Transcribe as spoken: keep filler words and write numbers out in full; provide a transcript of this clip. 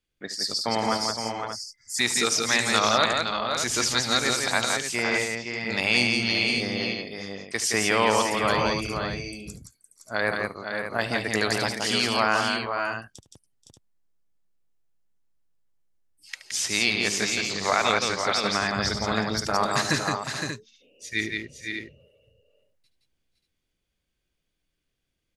Si sos como más, como más. Si sos menor, ¿no? Si sos menor, es algo que Ney, qué sé yo, otro ahí. A ver, a ver, hay gente que le gusta Kiva. Sí, ese es raro, ese personaje, no sé cómo le gustaba. Sí, sí.